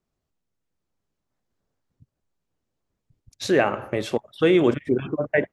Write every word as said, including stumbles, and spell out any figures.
是呀，没错，所以我就觉得说在